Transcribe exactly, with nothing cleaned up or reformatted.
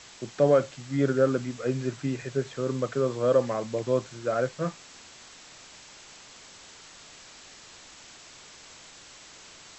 والطبق الكبير ده اللي بيبقى ينزل فيه حتت شاورما كده صغيرة مع البطاطس دي، عارفها؟